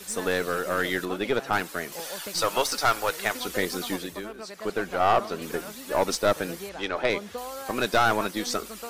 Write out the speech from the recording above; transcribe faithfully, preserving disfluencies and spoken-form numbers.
to live or, or a year to live. They give a time frame. So most of the time what campus repentance usually do is quit their jobs and they, all this stuff and, you know, hey, if I'm going to die, I want to do something.